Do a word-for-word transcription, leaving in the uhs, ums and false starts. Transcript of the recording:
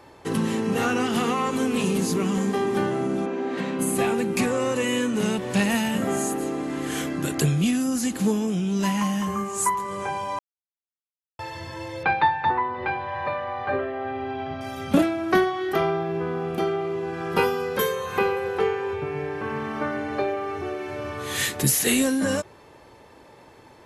Not a harmony's wrong, sounded good in the past, but the music won't last. To say I love